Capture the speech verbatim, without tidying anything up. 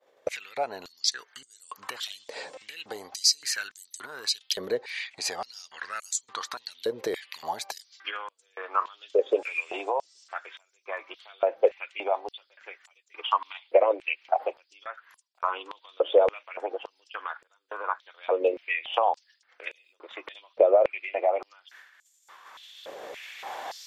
Celebrarán en el Museo Ibero de Jaén del veintiséis al veintinueve de septiembre y se van a abordar asuntos tan candentes como este. Yo eh, normalmente siempre lo digo, a pesar de que hay quizás la expectativa muchas veces parece que son más grandes las expectativas, ahora mismo cuando se habla parece que son mucho más grandes de las que realmente son. Eh, lo que sí tenemos que hablar es que tiene que haber una